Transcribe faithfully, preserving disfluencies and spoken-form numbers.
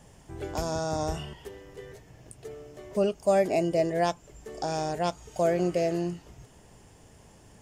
uh, whole corn and then rock uh, rock corn din.